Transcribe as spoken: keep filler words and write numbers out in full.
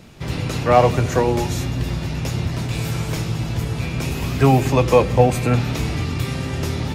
Throttle controls. Dual flip up holster.